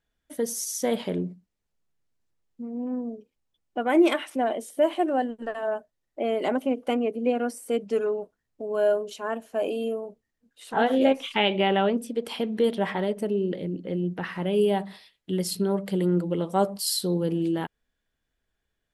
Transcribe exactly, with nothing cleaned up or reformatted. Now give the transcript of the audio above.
في الساحل. مم. طب أني أحلى الساحل ولا آه، الأماكن التانية دي اللي هي راس سدر و- ومش عارفة ايه ومش عارفة اقول ايه لك أصلا. حاجة، لو انتي بتحبي الرحلات ال- ال- البحرية، السنوركلينج والغطس